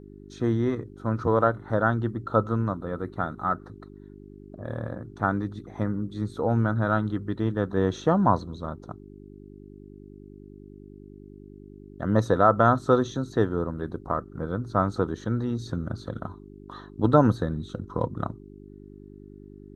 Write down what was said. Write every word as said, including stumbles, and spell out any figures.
şeyi sonuç olarak herhangi bir kadınla da ya da kendi artık e, kendi hem cinsi olmayan herhangi biriyle de yaşayamaz mı zaten? Ya mesela ben sarışın seviyorum dedi partnerin. Sen sarışın değilsin mesela. Bu da mı senin için problem?